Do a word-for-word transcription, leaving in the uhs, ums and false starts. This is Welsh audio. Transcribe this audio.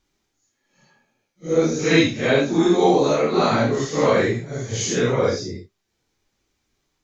Roedd dreigiau dwy fôl ar y blaen wrth droi a cysur oedd hi.